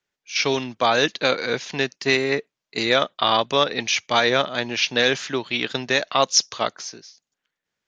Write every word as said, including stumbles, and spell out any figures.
Schon bald eröffnete er aber in Speyer eine schnell florierende Arztpraxis.